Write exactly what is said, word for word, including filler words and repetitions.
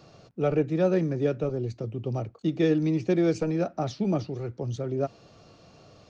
la retirada inmediata del Estatuto Marco y que el Ministerio de Sanidad asuma su responsabilidad.